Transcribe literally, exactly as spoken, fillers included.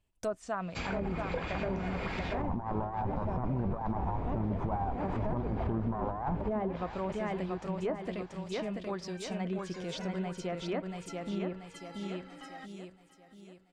Тот самый аналитик, который реальный вопрос, реальный вопрос, инвесторы, чем пользуются аналитики, чтобы найти ответ, и, и, и, и